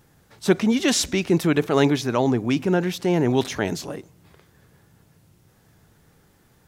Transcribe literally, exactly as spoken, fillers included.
So can you just speak into a different language that only we can understand, and we'll translate?